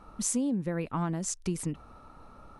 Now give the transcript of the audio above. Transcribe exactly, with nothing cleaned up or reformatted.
Seem very honest, decent.